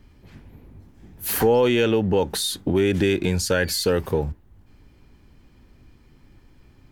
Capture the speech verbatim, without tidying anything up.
Four yellow box wey dey inside circle.